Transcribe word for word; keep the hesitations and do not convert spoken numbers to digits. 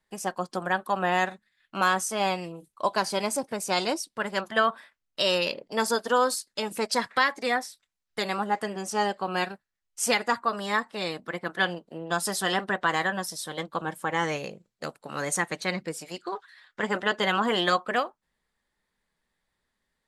que se acostumbran comer más en ocasiones especiales. Por ejemplo, eh, nosotros en fechas patrias tenemos la tendencia de comer ciertas comidas que, por ejemplo, n- no se suelen preparar o no se suelen comer fuera de, de- como de esa fecha en específico. Por ejemplo, tenemos el locro.